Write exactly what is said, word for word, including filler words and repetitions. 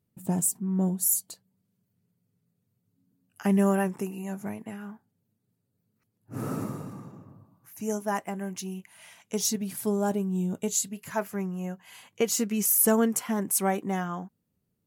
manifest most. I know what I'm thinking of right now. Feel that energy. It should be flooding you. It should be covering you. It should be so intense right now